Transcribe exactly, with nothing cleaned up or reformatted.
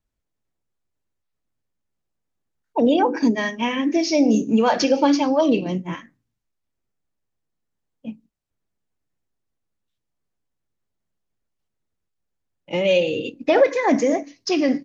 也有可能啊，但是你你往这个方向问一问呐。哎，哎，我这样觉得这个